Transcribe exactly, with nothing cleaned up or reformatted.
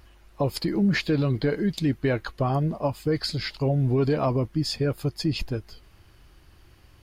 Auf die Umstellung der Uetlibergbahn auf Wechselstrom wurde aber bisher verzichtet.